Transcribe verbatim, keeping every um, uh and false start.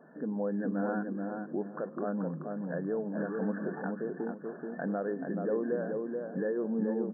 ثم إنما وفق القانون. اليوم هناك مشكل حقيقي أن رئيس الدولة لا يؤمن